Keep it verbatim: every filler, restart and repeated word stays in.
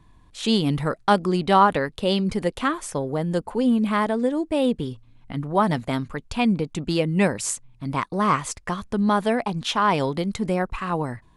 She and her ugly daughter came to the castle when the queen had a little baby, and one of them pretended to be a nurse, and at last got the mother and child into their power.